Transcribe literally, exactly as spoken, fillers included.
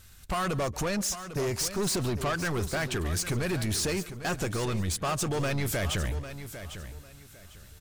Part about Quince, they exclusively partner with factories committed to safe, ethical, and responsible manufacturing.